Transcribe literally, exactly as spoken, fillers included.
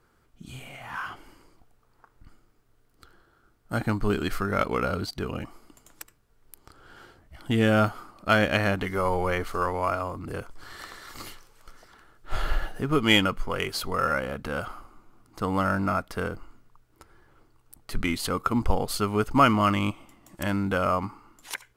Yeah. I completely forgot what I was doing. Yeah, I, I had to go away for a while, and the, they put me in a place where I had to to learn not to to be so compulsive with my money, and um,